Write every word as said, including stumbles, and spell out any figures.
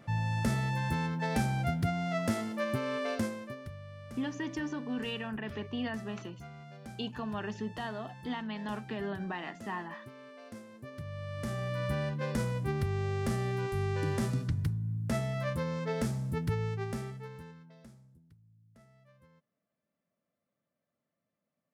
Los hechos ocurrieron repetidas veces, y como resultado, la menor quedó embarazada.